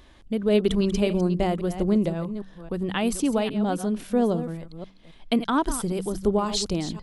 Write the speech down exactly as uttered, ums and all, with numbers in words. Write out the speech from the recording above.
Midway between table and bed was the window, with an icy white muslin frill over it, and opposite it was the washstand,